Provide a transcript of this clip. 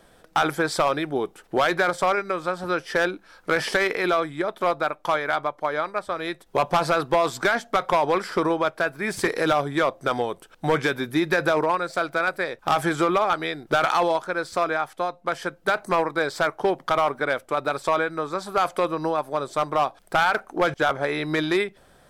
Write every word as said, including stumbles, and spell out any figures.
الف ثانی بود. وی در سال نوزده و چهل رشته الهیات را در قاهره به پایان رسانید و پس از بازگشت به کابل شروع به تدریس الهیات نمود. مجددی در دوران سلطنت حفیظ الله امین در اواخر سال هفتاد به شدت مورد سرکوب قرار گرفت و در سال نوزده و هفتاد و نه افغانستان را ترک و جبهه ملی